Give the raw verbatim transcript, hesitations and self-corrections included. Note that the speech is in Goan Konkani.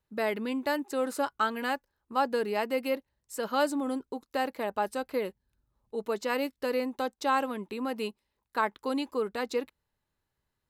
बॅडमिंटन चडसो आंगणांत वा दर्यादेगेर सहज म्हणून उक्त्यार खेळपाचो खेळ, उपचारीक तरेन तो चार वण्टींमदीं काटकोनी कोर्टाचेर खेळटात.